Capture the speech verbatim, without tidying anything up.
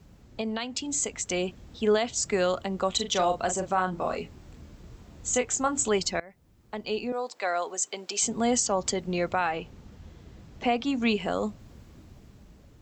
In nineteen sixty, he left school and got a job as a van boy. Six months later, an eight-year-old girl was indecently assaulted nearby. Peggy Rehill,